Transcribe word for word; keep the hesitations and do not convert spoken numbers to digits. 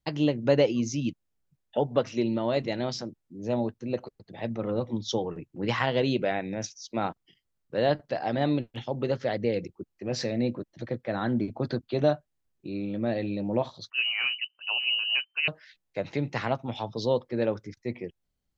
عقلك بدأ يزيد، حبك للمواد. يعني أنا مثلا زي ما قلت لك كنت بحب الرياضات من صغري، ودي حاجه غريبه يعني الناس تسمعها. بدات انمي الحب ده في اعدادي. كنت مثلا ايه، كنت فاكر كان عندي كتب كده اللي ما- اللي ملخص، كان في امتحانات محافظات كده لو تفتكر.